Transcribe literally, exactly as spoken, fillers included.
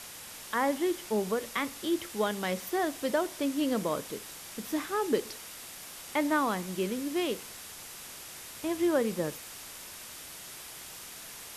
I'll reach over and eat one myself without thinking about it. It's a habit. And now I'm gaining weight. Everybody does.